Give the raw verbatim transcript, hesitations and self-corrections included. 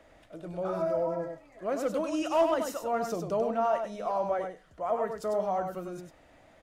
The most normal. Lorenzo, don't eat all my Lorenzo, do not eat all my. Bro, I worked so hard for this.